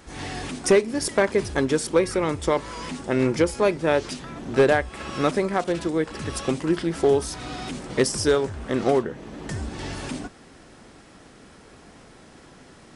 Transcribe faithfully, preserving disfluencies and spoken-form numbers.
Take this packet and just place it on top, and just like that, the deck, nothing happened to it, it's completely false, it's still in order.